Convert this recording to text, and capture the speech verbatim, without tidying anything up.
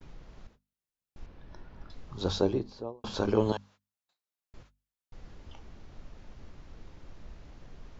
Засолить сало в соленой